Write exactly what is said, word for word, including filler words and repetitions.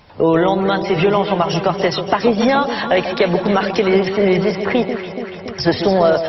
Au lendemain de ces violences en marge du cortège parisien, avec ce qui a beaucoup marqué les, les esprits, ce sont euh,